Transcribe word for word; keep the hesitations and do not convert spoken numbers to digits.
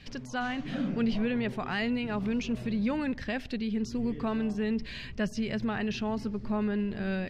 sein. Und ich würde mir vor allen Dingen auch wünschen für die jungen Kräfte, die hinzugekommen sind, dass sie erstmal eine Chance bekommen,